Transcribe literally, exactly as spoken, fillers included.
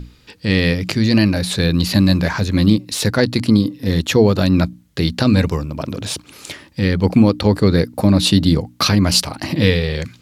えー、きゅうじゅうねんだい末にせんねんだい初めに世界的に、えー、超話題になっていたメルボルンのバンドです。えー、僕も東京でこの シーディー を買いました。えー